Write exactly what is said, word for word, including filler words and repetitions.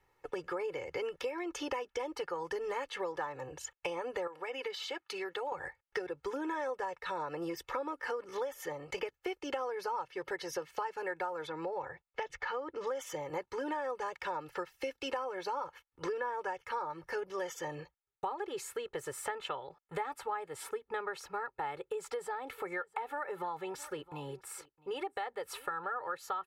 graded and guaranteed identical to natural diamonds, and they're ready to ship to your door. Go to Blue Nile dot com and use promo code LISTEN to get fifty dollars off your purchase of five hundred dollars or more. That's code LISTEN at Blue Nile dot com for fifty dollars off. Blue Nile dot com, code LISTEN. Quality sleep is essential. That's why the Sleep Number Smart Bed is designed for your ever-evolving sleep needs. Need a bed that's firmer or softer